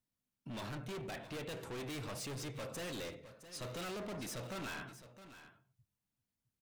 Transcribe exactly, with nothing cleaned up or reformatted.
ମହାନ୍ତି ବାଟିଆଟା ଥୋଇ ଦେଇ ହସି ହସି ପଚାରିଲେ, ସତ ନା ଲୋ ପଦୀ, ସତ ନା?